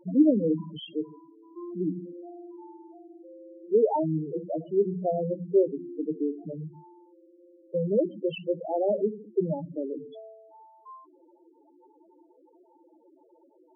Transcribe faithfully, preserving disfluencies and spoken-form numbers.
很多人还是力。Die eine ist auf jeden Fall das Würdig zu begegnen. Der nächste Schritt aber ist benachteiligt.